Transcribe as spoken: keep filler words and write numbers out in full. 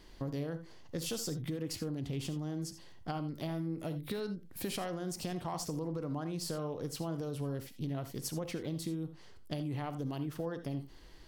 or there. It's just a good experimentation lens. Um, and a good fisheye lens can cost a little bit of money. So it's one of those where if, you know, if it's what you're into and you have the money for it, then